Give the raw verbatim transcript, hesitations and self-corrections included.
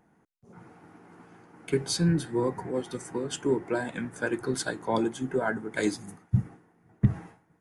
Kitson's work was the first to apply empirical psychology to advertising.